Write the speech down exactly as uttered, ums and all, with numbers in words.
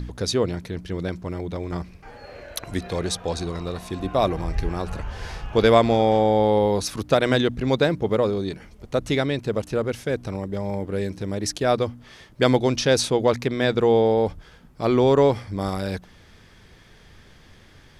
Occasioni, anche nel primo tempo ne ha avuta una Vittorio Esposito che è andato a fil di palo, ma anche un'altra. Potevamo sfruttare meglio il primo tempo, però devo dire, tatticamente partita perfetta, non abbiamo praticamente mai rischiato. Abbiamo concesso qualche metro a loro, ma è...